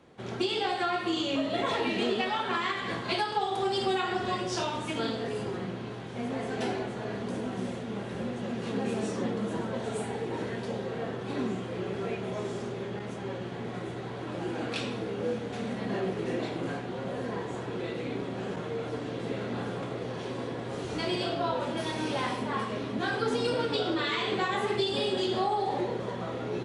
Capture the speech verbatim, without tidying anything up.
Deal o no deal? Deal ka lang ha? Ito po, kunin ko lang po itong chocolate. Narinig po ako na ng lasa. Ma'am, gusto niyo po tikman? Baka sabihin niyo hindi ko.